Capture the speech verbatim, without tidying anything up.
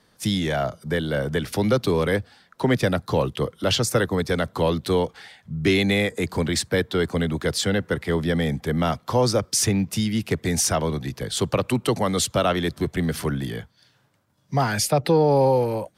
zia del, del fondatore, come ti hanno accolto? Lascia stare come ti hanno accolto bene e con rispetto e con educazione, perché ovviamente, ma cosa sentivi che pensavano di te, soprattutto quando sparavi le tue prime follie? Ma è stato